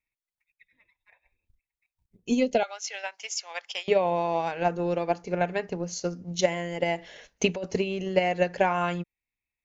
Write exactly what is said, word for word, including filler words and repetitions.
Io te la consiglio tantissimo perché io l'adoro particolarmente questo genere, tipo thriller, crime.